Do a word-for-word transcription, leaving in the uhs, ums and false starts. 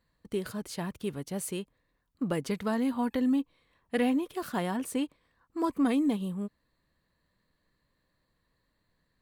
خدشات کی وجہ سے بجٹ والے ہوٹل میں رہنے کے خیال سے مطمئن نہیں ہوں۔